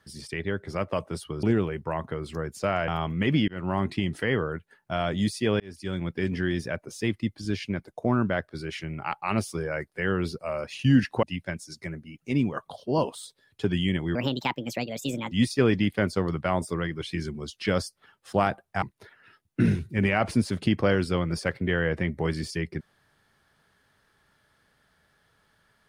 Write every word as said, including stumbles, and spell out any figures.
State here, because I thought this was clearly Broncos' right side, um, maybe even wrong team favored. Uh, U C L A is dealing with injuries at the safety position, at the cornerback position. I, honestly, like there's a huge question. Defense is going to be anywhere close to the unit we were, we're handicapping this regular season. The U C L A defense over the balance of the regular season was just flat out. In the absence of key players, though, in the secondary, I think Boise State could.